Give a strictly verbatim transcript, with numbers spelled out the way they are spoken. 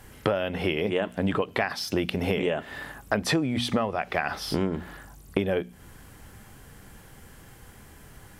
burn here, yeah. and you've got gas leaking here. Yeah. Until you smell that gas, mm. you know,